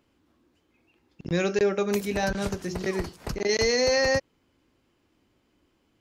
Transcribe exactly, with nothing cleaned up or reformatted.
मेरो त एउटा पनि किल आएन त त्यसले ए